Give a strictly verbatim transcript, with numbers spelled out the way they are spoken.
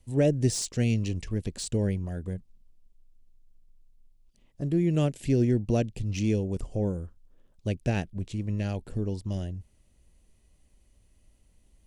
read this strange and terrific story, Margaret? And do you not feel your blood congeal with horror, like that which even now curdles mine?